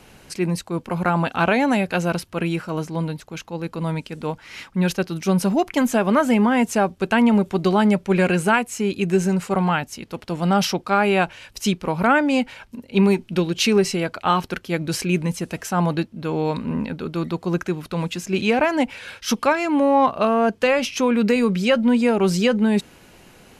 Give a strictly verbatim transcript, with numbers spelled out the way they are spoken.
дослідницької програми «Арена», яка зараз переїхала з Лондонської школи економіки до університету Джонса Гопкінса. Вона займається питаннями подолання поляризації і дезінформації. Тобто вона шукає в цій програмі, і ми долучилися як авторки, як дослідниці, так само до, до, до, до колективу, в тому числі і «Арени», шукаємо е, те, що людей об'єднує, роз'єднує.